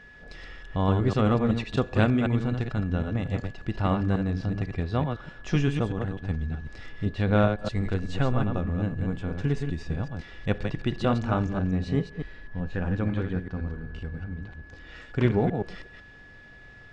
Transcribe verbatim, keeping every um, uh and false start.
어, 여기서 여러분이 직접 대한민국을 선택한 다음에 에프티피 다운단을 선택해서 추주 서버를 해도 됩니다. 이 제가 지금까지 체험한 바로는 이건 제가 틀릴 수도 있어요. 에프티피 점 다운단넷이 어, 제일 안정적이었던 걸로 기억을 합니다. 그리고